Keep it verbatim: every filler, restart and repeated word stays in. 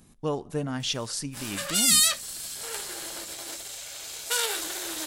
Well, then I shall see thee again.